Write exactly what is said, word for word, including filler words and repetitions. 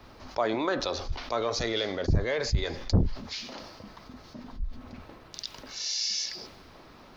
Faz um método para conseguir la inversa, que es el siguiente.